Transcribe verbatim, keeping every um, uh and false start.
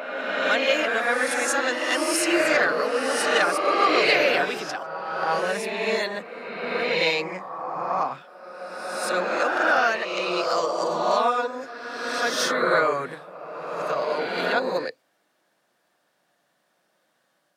Monday, November twenty-seventh, and we'll see you there, or we'll see us. But we'll know. Yeah, yeah, we can tell. Uh, let us begin ruining. Oh. So we open on a, a, a long country road with a, a young woman.